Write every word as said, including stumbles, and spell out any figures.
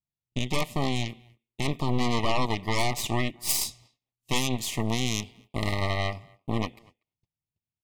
you definitely implemented all the grassroots things for me uh, when it